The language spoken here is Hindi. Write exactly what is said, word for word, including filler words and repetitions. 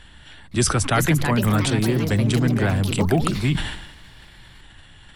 जिसका स्टार्टिंग पॉइंट होना चाहिए बेंजामिन ग्राहम की बुक दी